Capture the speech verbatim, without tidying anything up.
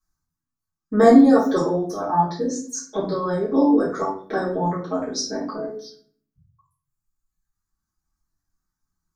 Many of the older artists on the label were dropped by Warner Brothers Records.